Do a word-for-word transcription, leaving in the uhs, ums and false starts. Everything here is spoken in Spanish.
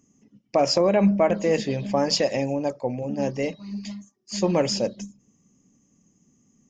Pasó gran parte de su infancia en una comuna de Somerset.